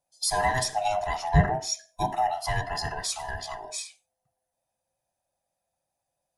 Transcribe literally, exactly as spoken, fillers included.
S'haurà d'escollir entre ajudar-los o prioritzar la preservació dels joves.